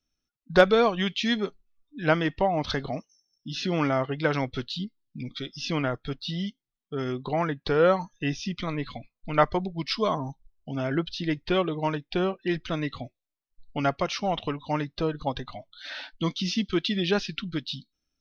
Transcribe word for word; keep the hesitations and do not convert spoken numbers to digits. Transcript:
D'abord, YouTube, la met pas en très grand. Ici, on l'a réglage en petit. Donc ici, on a petit, euh, grand lecteur, et ici, plein écran. On n'a pas beaucoup de choix, hein. On a le petit lecteur, le grand lecteur et le plein écran. On n'a pas de choix entre le grand lecteur et le grand écran. Donc ici, petit, déjà, c'est tout petit.